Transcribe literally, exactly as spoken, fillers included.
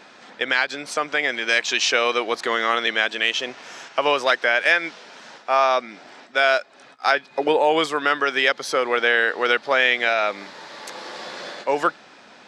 imagine something and they actually show that what's going on in the imagination. I've always liked that, and um, that I will always remember the episode where they're where they're playing um, over